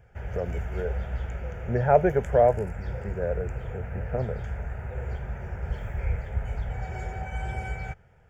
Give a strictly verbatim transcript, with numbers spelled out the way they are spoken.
from the grid. I mean, how big a problem do you see that as, as becoming?